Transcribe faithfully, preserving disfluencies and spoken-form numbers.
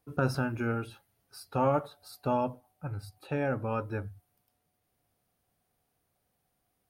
The passengers start, stop, and stare about them.